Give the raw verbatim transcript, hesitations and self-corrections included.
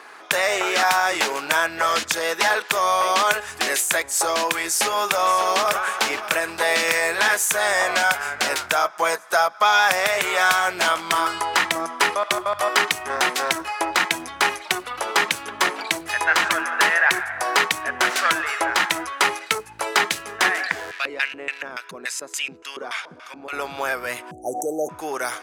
Y una noche de alcohol, de sexo y sudor, y prende en la escena, está puesta pa' ella nada más. Está soltera, está solita. Hey. Vaya nena con esa cintura, cómo lo mueve, ay qué locura.